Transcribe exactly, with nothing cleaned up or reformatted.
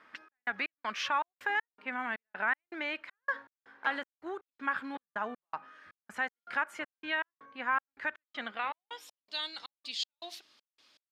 Ja, Besen und Schaufel. Gehen wir mal wieder rein. Make. Alles gut, ich mache nur sauber. Das heißt, ich kratze jetzt hier die harten Köttelchen raus, dann auf die Schaufel